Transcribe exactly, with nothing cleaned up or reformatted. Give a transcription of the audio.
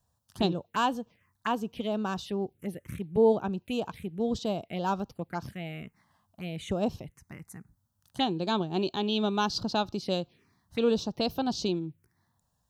כאילו, אז, אז יקרה משהו, איזה חיבור אמיתי, החיבור שאליו את כל כך אה, אה, שואפת בעצם. כן, לגמרי. אני, אני ממש חשבתי שאפילו לשתף אנשים